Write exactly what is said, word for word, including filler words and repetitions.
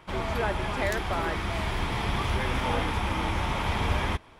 I'd be terrified.